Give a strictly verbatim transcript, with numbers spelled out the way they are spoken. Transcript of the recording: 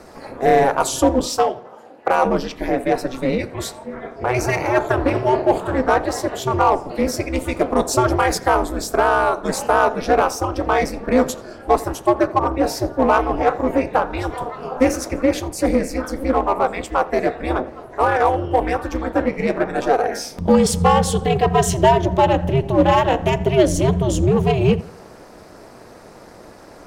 é, a solução para a logística reversa de veículos, mas é, é também uma oportunidade excepcional, porque isso significa produção de mais carros no, estra, no estado, geração de mais empregos. Nós temos toda a economia circular no reaproveitamento desses que deixam de ser resíduos e viram novamente matéria-prima. Então é um momento de muita alegria para Minas Gerais. O espaço tem capacidade para triturar até trezentos mil veículos.